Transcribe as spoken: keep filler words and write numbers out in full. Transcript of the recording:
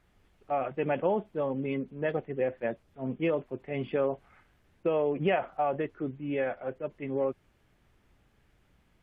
uh, they might also mean negative effects on yield potential. So yeah, uh, there could be a, a something wrong.